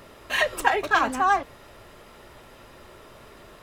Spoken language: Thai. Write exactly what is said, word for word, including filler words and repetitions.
ใช่ค่ะใช่